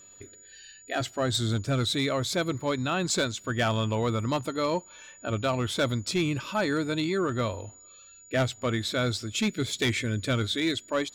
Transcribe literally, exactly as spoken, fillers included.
Gas prices in Tennessee are seven point nine cents per gallon lower than a month ago and one dollar seventeen higher than a year ago. Gas Buddy says the cheapest station in Tennessee is priced